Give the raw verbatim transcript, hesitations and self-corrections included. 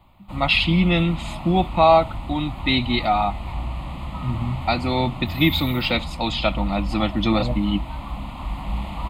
Maschinen, Fuhrpark und B G A. Mhm. Also Betriebs- und Geschäftsausstattung, also zum Beispiel sowas ja. wie